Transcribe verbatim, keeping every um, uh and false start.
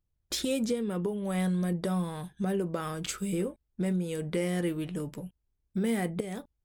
Tye jami abongwen madongo ma lubanga ocweyo me miyo dero i wi lobo. Me adek